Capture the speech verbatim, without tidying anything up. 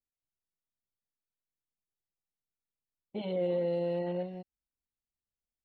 え